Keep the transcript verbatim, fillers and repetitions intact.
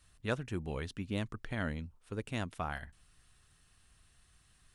The other two boys began preparing for the campfire.